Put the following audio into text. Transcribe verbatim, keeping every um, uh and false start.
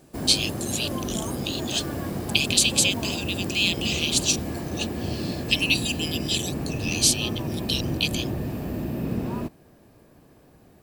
Se Jakovin ruumiini. Ehkä siksi, että he olivat liian läheistä sukua. Hän oli huonoinen marokkolaisiin, mutta eten